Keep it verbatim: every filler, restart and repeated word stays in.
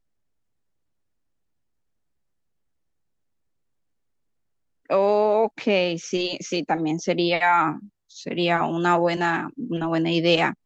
Ok, sí, sí, también sería, sería una buena, una buena idea.